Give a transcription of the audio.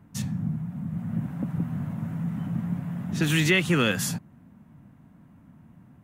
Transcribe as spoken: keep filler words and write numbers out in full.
This is ridiculous.